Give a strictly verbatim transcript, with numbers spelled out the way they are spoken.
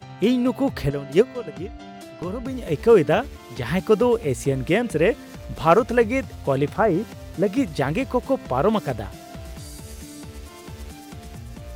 ᱤᱧ ᱱᱩᱠᱩ ᱠᱷᱮᱞᱳᱰᱤᱭᱟᱹ ᱠᱚ ᱞᱟᱹᱜᱤᱫ ᱜᱚᱨᱚᱵᱤᱧ ᱟᱹᱭᱠᱟᱹᱣ ᱮᱫᱟ ᱡᱟᱦᱟᱸᱭ ᱠᱚᱫᱚ ᱮᱥᱤᱭᱟᱱ ᱜᱮᱢᱥ ᱨᱮ ᱵᱷᱟᱨᱚᱛ ᱞᱟᱹᱜᱤᱫ ᱠᱳᱣᱟᱞᱤᱯᱷᱟᱭ ᱞᱟᱹᱜᱤᱫ ᱡᱟᱸᱜᱮ ᱠᱚᱠᱚ ᱯᱟᱨᱚᱢ ᱟᱠᱟᱫᱟ ᱾